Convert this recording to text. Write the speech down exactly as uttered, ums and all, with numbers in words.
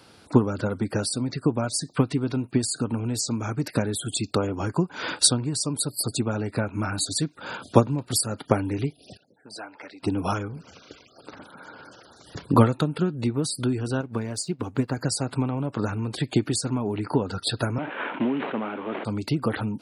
पूर्वाधार विकास समितिको वार्षिक प्रतिवेदन पेश गर्नुहुने सम्भावित कार्यसूची तय भएको संघीय संसद सचिवालयका महासचिव पद्म प्रसाद पाण्डेले जानकारी दिनुभयो। गणतन्त्र दिवस दुई हजार बयासी भव्यताका साथ मनाउन प्रधानमन्त्री केपी शर्मा ओलीको अध्यक्षतामा मूल समारोह समिति गठन